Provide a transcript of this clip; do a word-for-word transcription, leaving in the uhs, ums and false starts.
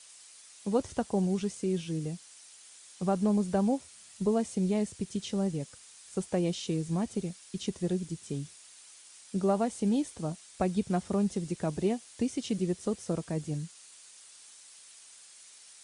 Вот в таком ужасе и жили. В одном из домов была семья из пяти человек, состоящая из матери и четверых детей. Глава семейства погиб на фронте в декабре тысяча девятьсот сорок первого.